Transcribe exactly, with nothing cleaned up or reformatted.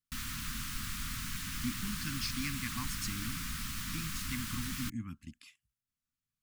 Die unten stehende Aufzählung dient dem groben Überblick.